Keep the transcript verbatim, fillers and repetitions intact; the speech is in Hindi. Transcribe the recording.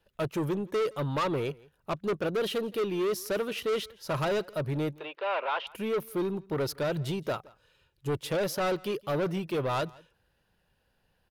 अचुविंते अम्मा में अपने प्रदर्शन के लिए सर्वश्रेष्ठ सहायक अभिनेत्री का राष्ट्रीय फ़िल्म पुरस्कार जीता, जो छह साल की अवधि के बाद